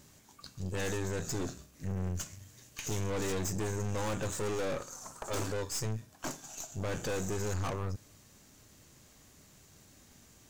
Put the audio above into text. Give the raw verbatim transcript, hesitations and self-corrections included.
That is a tip. Mm. Team Warriors. This is not a full uh, unboxing, but uh, this is how